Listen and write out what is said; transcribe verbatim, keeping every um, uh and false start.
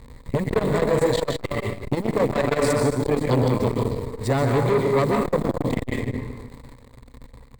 এন্টারভাইরাসের সাথে ইনকাভাইরাস গোত্রের সম্বন্ধ, যা রোগের প্রাদুর্ভাব ঘটিয়ে